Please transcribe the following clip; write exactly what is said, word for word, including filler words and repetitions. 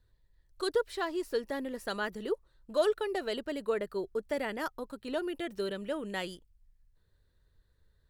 కుతుబ్ షాహీ సుల్తానుల సమాధులు గోల్కొండ వెలుపలి గోడకు ఉత్తరాన ఒక కిలోమీటరు దూరంలో ఉన్నాయి.